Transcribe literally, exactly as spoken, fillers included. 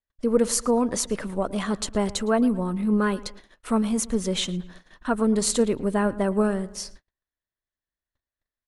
They would have scorned to speak of what they had to bear to anyone who might, from his position, have understood it without their words.